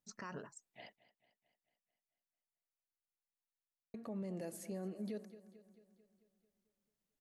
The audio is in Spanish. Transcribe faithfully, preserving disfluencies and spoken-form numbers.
buscarlas. Recomendación, yo